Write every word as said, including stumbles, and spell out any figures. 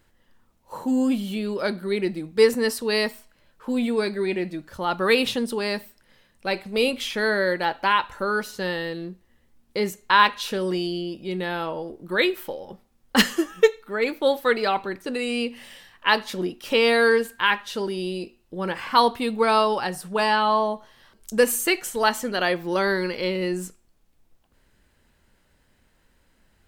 who you agree to do business with, who you agree to do collaborations with. Like, make sure that that person is actually, you know, grateful. Grateful for the opportunity, actually cares, actually want to help you grow as well. The sixth lesson that I've learned is